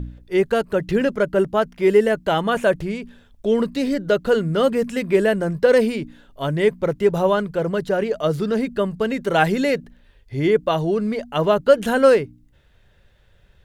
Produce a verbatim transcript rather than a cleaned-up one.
एका कठीण प्रकल्पात केलेल्या कामासाठी कोणतीही दखल न घेतली गेल्यानंतरही अनेक प्रतिभावान कर्मचारी अजूनही कंपनीत राहिलेत हे पाहून मी अवाकच झालोय.